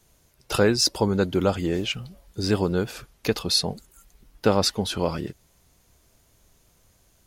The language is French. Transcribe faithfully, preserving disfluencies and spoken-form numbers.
treize promenade de l'Ariège, zéro neuf, quatre cents Tarascon-sur-Ariège